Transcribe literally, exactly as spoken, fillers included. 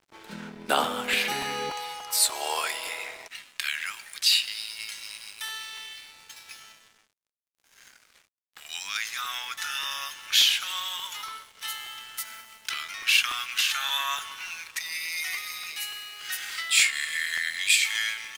那是昨夜的柔情，我要登上登上山顶去寻